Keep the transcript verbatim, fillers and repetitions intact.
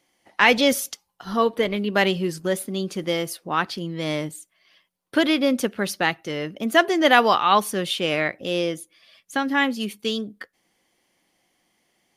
I just hope that anybody who's listening to this, watching this, put it into perspective. And something that I will also share is sometimes you think